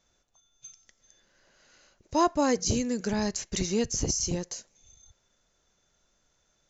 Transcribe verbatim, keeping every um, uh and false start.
папа один играет в привет сосед